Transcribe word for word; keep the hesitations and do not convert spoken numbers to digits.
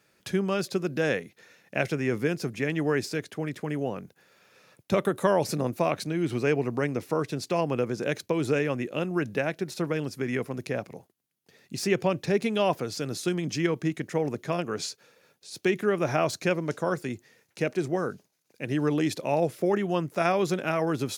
Two months to the day after the events of January sixth, twenty twenty-one, Tucker Carlson on Fox News was able to bring the first installment of his expose on the unredacted surveillance video from the Capitol. You see, upon taking office and assuming G O P control of the Congress, Speaker of the House Kevin McCarthy kept his word, and he released all forty-one thousand hours of